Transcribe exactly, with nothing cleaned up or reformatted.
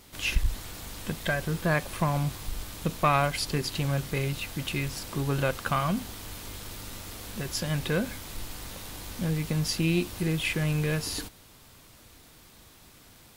the title tag from the parsed H T M L page, which is google dot com. Let's enter. As you can see, it is showing us